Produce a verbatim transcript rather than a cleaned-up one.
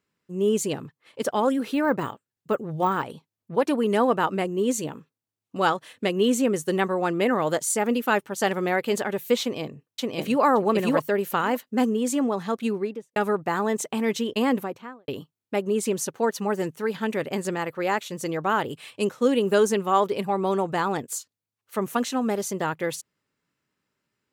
Magnesium. It's all you hear about. But why? What do we know about magnesium? Well, magnesium is the number one mineral that seventy-five percent of Americans are deficient in. If you are a woman over thirty-five, magnesium will help you rediscover balance, energy, and vitality. Magnesium supports more than three hundred enzymatic reactions in your body, including those involved in hormonal balance. From functional medicine doctors